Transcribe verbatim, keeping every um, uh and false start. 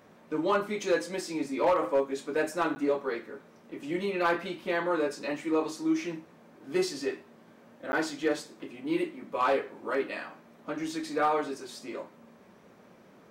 The one feature that's missing is the autofocus, but that's not a deal breaker. If you need an I P camera that's an entry-level solution, this is it. And I suggest if you need it, you buy it right now. one hundred sixty dollars is a steal.